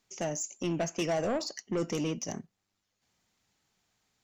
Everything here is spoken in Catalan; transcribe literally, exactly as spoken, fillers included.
investigadors l'utilitzen.